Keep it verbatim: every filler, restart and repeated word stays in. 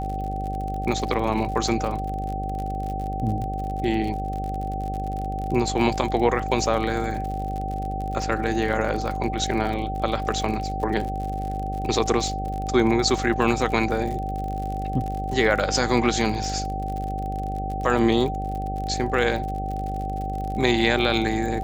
nosotros damos por sentado. Mm. Y no somos tampoco responsables de hacerle llegar a esas conclusiones a las personas, porque nosotros tuvimos que sufrir por nuestra cuenta y mm. llegar a esas conclusiones. Para mí siempre me guía la ley de